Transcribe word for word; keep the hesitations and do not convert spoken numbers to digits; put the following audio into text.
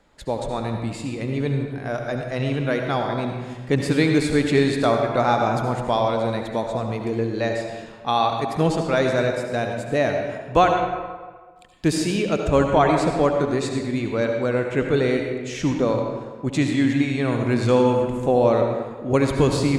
Xbox One and P C, and even uh, and, and even right now, I mean, considering the Switch is touted to have as much power as an Xbox One, maybe a little less, uh, it's no surprise that it's that it's there. But to see a third-party support to this degree, where where a triple A shooter, which is usually, you know, reserved for what is perceived